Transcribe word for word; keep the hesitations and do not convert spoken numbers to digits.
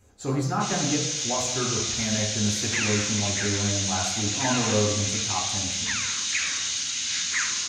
So he's not going to get flustered or panicked in a situation like they were in last week on the road against a top ten team.